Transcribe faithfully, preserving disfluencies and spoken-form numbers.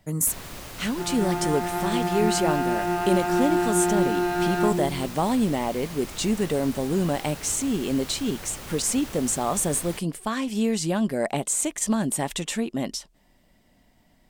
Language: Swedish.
How would you like to look five years younger? In a clinical study, people that had volume added with Juvederm Voluma X C in the cheeks perceived themselves as looking five years younger at six months after treatment.